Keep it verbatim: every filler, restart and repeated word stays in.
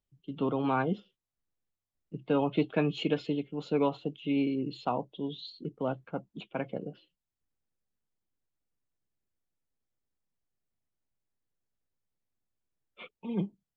que duram mais. Então, acredito que a mentira seja que você gosta de saltos e pular de ca- de paraquedas.